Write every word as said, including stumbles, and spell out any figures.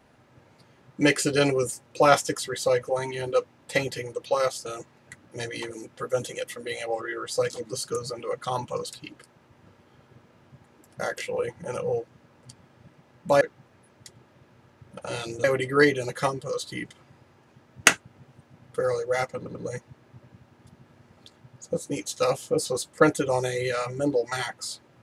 mix it in with plastics recycling, you end up tainting the plastic, maybe even preventing it from being able to be recycled. This goes into a compost heap, actually, and it will bite and biodegrade in a compost heap fairly rapidly. So that's neat stuff. This was printed on a uh, Mendel Max.